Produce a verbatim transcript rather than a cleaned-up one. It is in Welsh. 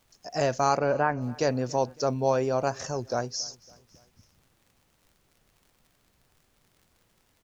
ef ar yr angen i fod â mwy o'r uchelgais.